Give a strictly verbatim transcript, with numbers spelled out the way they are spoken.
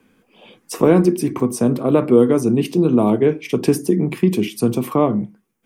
Zweiundsiebzig Prozent aller Bürger sind nicht in der Lage, Statistiken kritisch zu hinterfragen.